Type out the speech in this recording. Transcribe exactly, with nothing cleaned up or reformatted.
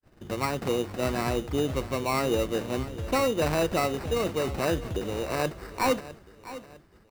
The monitor is going to do the Mario version, telling the hedgehog is still a great character to me, and I